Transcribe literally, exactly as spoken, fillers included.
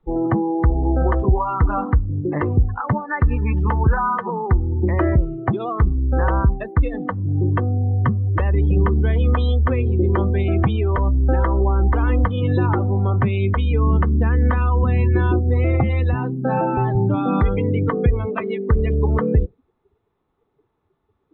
Ooh, Mutuanga, hey, I wanna give you true love, oh, hey, yo, nah, let's get that you drive me crazy, my baby, oh, now I'm drunk in love with my baby, oh, Tana when I feel outside, baby,